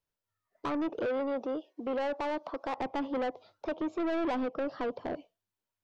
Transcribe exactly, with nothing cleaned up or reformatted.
পানীত এৰি নিদি বিলৰ পাৰত থকা এটা শিলত ঠেকিচি মাৰি লাহেকৈ খাই থয়।